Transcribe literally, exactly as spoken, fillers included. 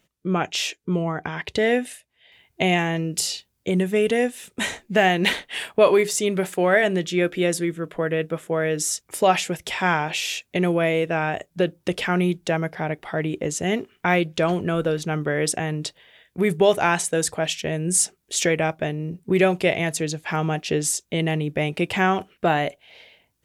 much more active and innovative than what we've seen before. And the G O P, as we've reported before, is flush with cash in a way that the, the county Democratic Party isn't. I don't know those numbers. And we've both asked those questions straight up, and we don't get answers of how much is in any bank account. But